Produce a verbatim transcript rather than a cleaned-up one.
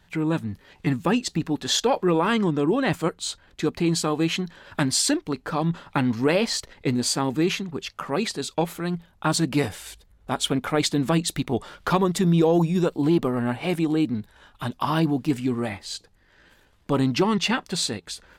Chapter eleven invites people to stop relying on their own efforts to obtain salvation and simply come and rest in the salvation which Christ is offering as a gift. That's when Christ invites people, "Come unto me, all you that labour and are heavy laden, and I will give you rest." But in John chapter six,